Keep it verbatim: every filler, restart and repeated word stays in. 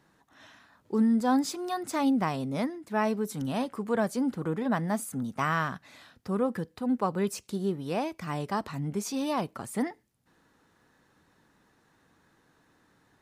운전 십 년 차인 나이는 드라이브 중에 구부러진 도로를 만났습니다. 도로교통법을 지키기 위해 다혜가 반드시 해야 할 것은?